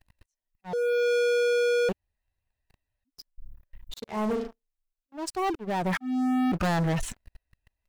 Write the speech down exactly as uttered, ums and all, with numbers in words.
She added, "You must all be rather Brandreth."